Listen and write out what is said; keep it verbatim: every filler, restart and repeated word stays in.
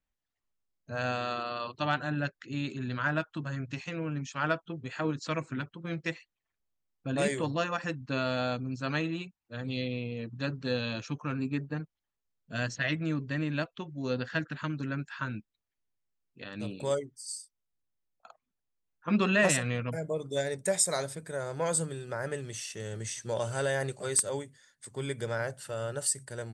آه وطبعا قال لك ايه، اللي معاه لابتوب هيمتحن واللي مش معاه لابتوب بيحاول يتصرف في اللابتوب ويمتحن. فلقيت ايوه. والله واحد آه من زمايلي يعني بجد، آه، شكرا ليه جدا. آه ساعدني واداني اللابتوب ودخلت الحمد لله امتحنت طب يعني. كويس. الحمد لله حصل يعني رب. معايا برضه، يعني بتحصل على فكرة، معظم المعامل مش مش مؤهلة يعني كويس قوي في كل الجامعات، فنفس الكلام.